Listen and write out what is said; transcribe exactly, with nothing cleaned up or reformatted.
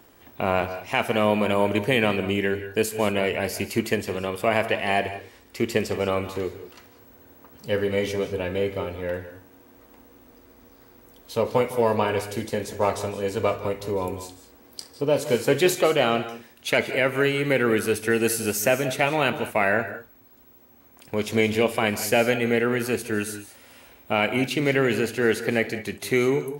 uh, half an ohm, an ohm, depending on the meter. This one I, I see two-tenths of an ohm, so I have to add two-tenths of an ohm to every measurement that I make on here. So zero point four minus two-tenths approximately is about zero point two ohms. So that's good. So just go down, check every emitter resistor. This is a seven-channel amplifier, which means you'll find seven emitter resistors. Uh, each emitter resistor is connected to two